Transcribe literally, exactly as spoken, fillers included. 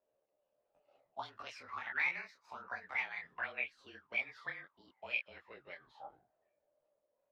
Entre sus hermanos se encontraban Robert Hugh Benson y E F Benson.